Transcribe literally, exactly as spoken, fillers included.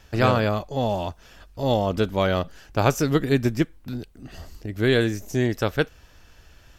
Ja, ja, ja, oh, oh, das war ja, da hast du wirklich, das gibt, ich will ja nicht zerfett,